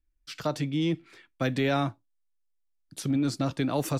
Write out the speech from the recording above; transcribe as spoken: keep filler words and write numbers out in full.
Strategie, bei der zumindest nach den Auffassungen